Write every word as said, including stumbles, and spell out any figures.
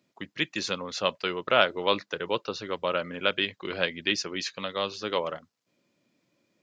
Kuid briti sõnul saab ta juba praegu Valtteri Bottasega paremini läbi kui ühegi teise võistkonnakaaslasega varem.